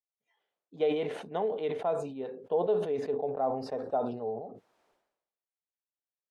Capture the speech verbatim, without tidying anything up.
E aí ele, não, ele fazia, toda vez que ele comprava um certificado novo,